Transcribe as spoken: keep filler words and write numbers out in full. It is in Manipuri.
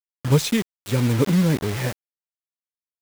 ꯃꯁꯤ ꯌꯥꯝꯅ ꯉꯛꯅꯤꯡꯉꯥꯏ ꯑꯣꯏꯍꯦ!